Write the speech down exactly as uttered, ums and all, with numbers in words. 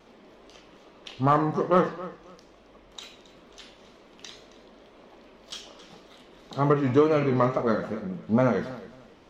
Mantap. Sambal hijaunya lebih mantap ya. Gimana guys?